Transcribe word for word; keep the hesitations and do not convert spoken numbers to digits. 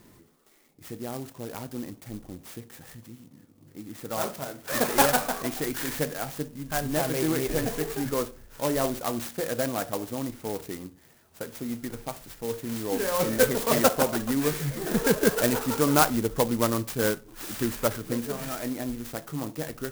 He said, yeah, I was quite, I done it in ten point six. I said, he, he said, oh, he said, yeah. He said, he said, I said, you never do it ten six. And he goes, oh yeah, I was, I was fitter then, like I was only fourteen. I said, so you'd be the fastest fourteen-year-old yeah, in the history of probably Europe. And if you'd done that, you'd have probably went on to do special things. Oh, no, and, and you're just like, come on, get a grip.